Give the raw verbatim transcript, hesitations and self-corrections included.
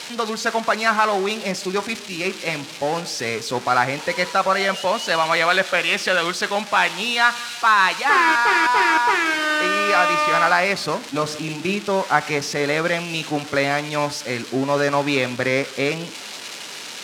Dulce Compañía Halloween en Studio cincuenta y ocho en Ponce. So, para la gente que está por ahí en Ponce, vamos a llevar la experiencia de Dulce Compañía para allá. Y adicional a eso, los invito a que celebren mi cumpleaños el uno de noviembre en